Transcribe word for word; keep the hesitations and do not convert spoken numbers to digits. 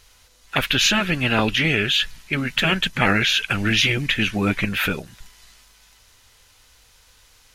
After serving in Algiers, he returned to Paris and resumed his work in film.